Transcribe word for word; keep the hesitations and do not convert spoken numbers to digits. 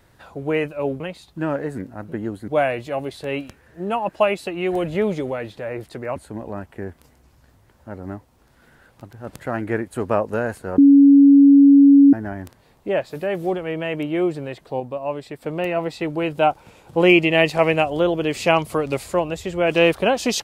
with a wedge? No, it isn't. I'd be using wedge. Obviously, not a place that you would use your wedge, Dave. To be honest, something like a, I don't know. I'd, I'd try and get it to about there. So nine iron. Yeah, so Dave wouldn't be maybe using this club, but obviously for me, obviously with that leading edge, having that little bit of chamfer at the front, this is where Dave can actually